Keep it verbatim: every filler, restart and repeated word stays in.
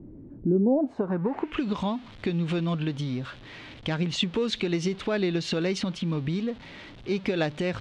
Le monde serait beaucoup plus grand que nous venons de le dire, car il suppose que les étoiles et le Soleil sont immobiles et que la Terre